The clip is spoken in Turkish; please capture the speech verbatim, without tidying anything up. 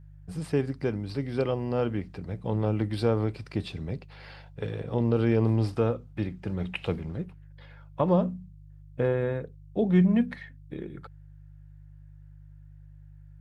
Sevdiklerimizle güzel anılar biriktirmek, onlarla güzel vakit geçirmek, e, onları yanımızda biriktirmek, tutabilmek. Ama e, o günlük e,